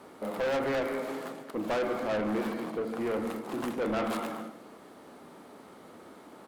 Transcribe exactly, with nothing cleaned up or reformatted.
Feuerwehr und Weihbeteilen mit, dass wir zu dieser Nacht